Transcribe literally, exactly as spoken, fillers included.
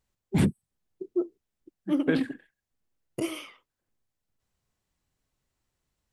Pero